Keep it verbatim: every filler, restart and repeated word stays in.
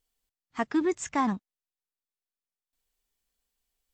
博物館。